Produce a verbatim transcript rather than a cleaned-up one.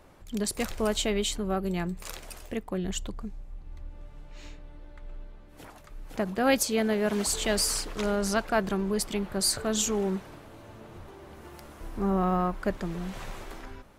Доспех палача вечного огня. Прикольная штука. Так, давайте я, наверное, сейчас э, за кадром быстренько схожу э, к этому,